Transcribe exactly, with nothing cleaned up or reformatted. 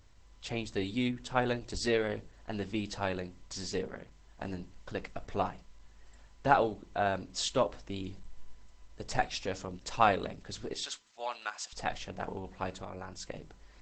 change the U tiling to zero and the V tiling to zero, and then click apply. That will um, stop the the texture from tiling, because it's just one massive texture that will apply to our landscape.